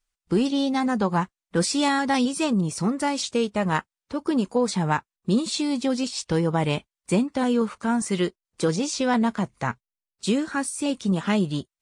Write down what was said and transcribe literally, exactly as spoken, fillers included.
ブイリーナなどがロシアーダ以前に存在していたが、特に後者は民衆女子誌と呼ばれ、全体を俯瞰する女子誌はなかった。じゅうはっせいきに入り、